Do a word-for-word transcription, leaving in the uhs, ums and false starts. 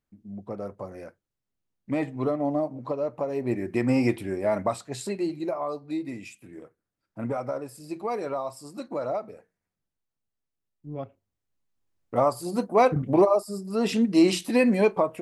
bu kadar paraya. Mecburen ona bu kadar parayı veriyor. Demeye getiriyor. Yani başkasıyla ilgili algıyı değiştiriyor. Hani bir adaletsizlik var ya, rahatsızlık var abi. Var. Rahatsızlık var. Bu rahatsızlığı şimdi değiştiremiyor. Patron